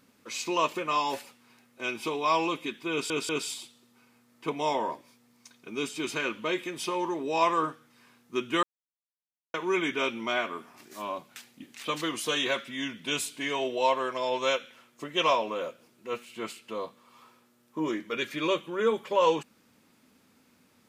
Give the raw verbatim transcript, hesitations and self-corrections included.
sloughing off, and so I'll look at this, this, this tomorrow. And this just has baking soda, water, the dirt. That really doesn't matter. Uh, some people say you have to use distilled water and all that. Forget all that. That's just uh, hooey. But if you look real close,